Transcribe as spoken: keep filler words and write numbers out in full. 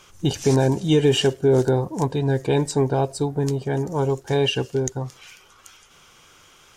Ich bin ein irischer Bürger, und in Ergänzung dazu bin ich ein europäischer Bürger.